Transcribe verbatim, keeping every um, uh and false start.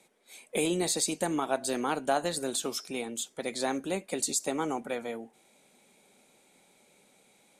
Ell necessita emmagatzemar dades dels seus clients, per exemple, que el sistema no preveu.